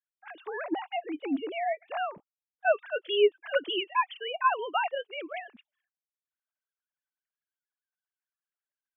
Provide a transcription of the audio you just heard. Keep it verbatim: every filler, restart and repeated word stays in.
I told her about everything generic, so... Oh, cookies, cookies. Actually, I will buy those named brands.